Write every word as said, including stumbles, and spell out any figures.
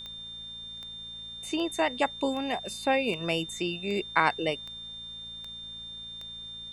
資質一般，雖然未至於壓力